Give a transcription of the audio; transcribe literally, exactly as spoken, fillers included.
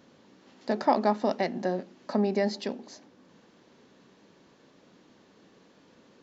the crowd guffawed at the comedian's jokes